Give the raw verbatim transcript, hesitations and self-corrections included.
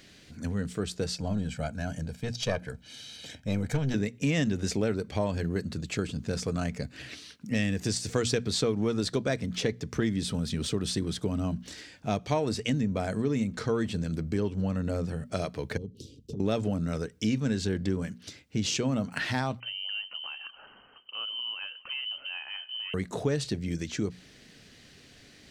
And we're in First Thessalonians right now, in the fifth chapter. And we're coming to the end of this letter that Paul had written to the church in Thessalonica. And if this is the first episode with us, go back and check the previous ones. You'll sort of see what's going on. Uh, Paul is ending by really encouraging them to build one another up, okay, to love one another, even as they're doing. He's showing them how to request of you that you